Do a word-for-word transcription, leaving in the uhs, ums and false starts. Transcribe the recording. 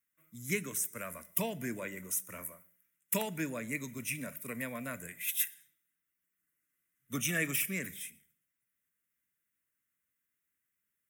jego sprawa. To była jego sprawa. To była jego godzina, która miała nadejść. Godzina jego śmierci.